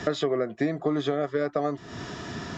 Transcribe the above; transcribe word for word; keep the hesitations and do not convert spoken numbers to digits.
شغلانتين كل شغلانه فيها تمن